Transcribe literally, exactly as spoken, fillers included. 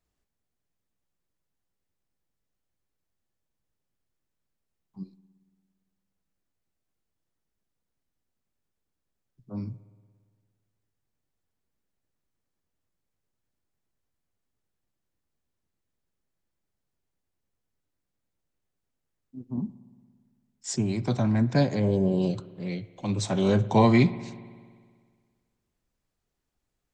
Mm. Ujú. Sí, totalmente. Eh, eh, cuando salió el COVID,